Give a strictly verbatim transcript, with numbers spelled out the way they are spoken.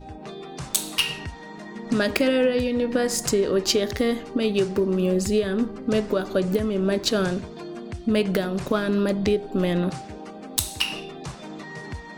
Makerere University ochike me yubu museum me gwako jami machon me gang kwan madit meno.